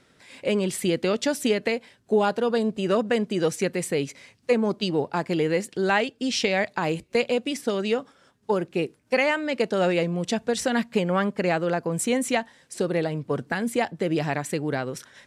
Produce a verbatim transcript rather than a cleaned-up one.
en el siete ocho siete, cuatro dos dos, dos dos siete seis. Te motivo a que le des like y share a este episodio porque créanme que todavía hay muchas personas que no han creado la conciencia sobre la importancia de viajar asegurados.